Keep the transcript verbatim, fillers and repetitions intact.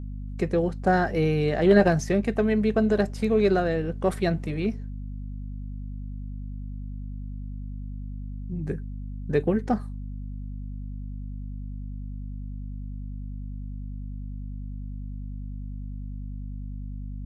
que te gusta. Eh, hay una canción que también vi cuando eras chico, que es la del Coffee and T V. De, de culto.